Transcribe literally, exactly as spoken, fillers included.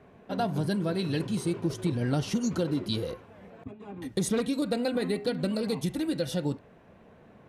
ज्यादा वजन वाली लड़की से कुश्ती लड़ना शुरू कर देती है। इस लड़की को दंगल में देखकर दंगल के जितने भी दर्शक होते